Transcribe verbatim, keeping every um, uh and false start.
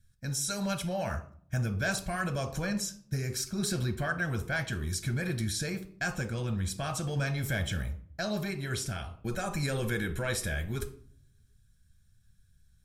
and so much more. And the best part about Quince, they exclusively partner with factories committed to safe, ethical, and responsible manufacturing. Elevate your style without the elevated price tag with